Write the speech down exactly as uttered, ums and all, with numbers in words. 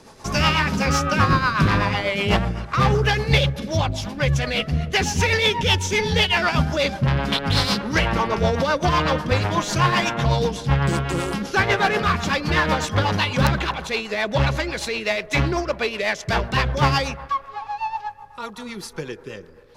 Start to stay. Oh, the nit, what's written it? The silly gets illiterate with. Written on the wall where what do people say calls. Thank you very much, I never spelt that. You have a cup of tea there, what a thing to see there. Didn't ought to be there, spelt that way. How do you spell it then?